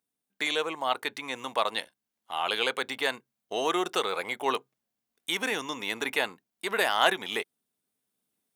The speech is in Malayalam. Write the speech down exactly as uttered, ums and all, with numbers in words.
ടി ലെവൽ മാർക്കറ്റിംഗ് എന്നും പറഞ്ഞ് ആളുകളെ പറ്റിക്കാൻ ഓരോരുത്തർ ഇറങ്ങിക്കോളും. ഇവരെ ഒന്നും നിയന്ത്രിക്കാൻ ഇവിടെ ആരുമില്ലേ?